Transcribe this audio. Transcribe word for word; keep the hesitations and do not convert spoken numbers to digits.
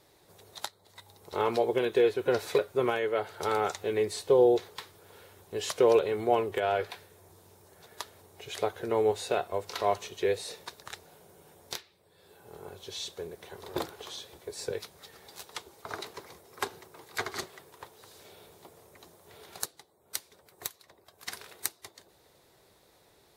And what we're going to do is we're going to flip them over uh, and install install it in one go, just like a normal set of cartridges. Uh, just spin the camera around just so you can see.